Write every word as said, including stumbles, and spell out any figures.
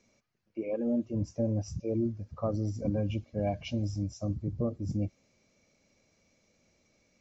The element in stainless steel that causes allergic reactions in some people is nickel.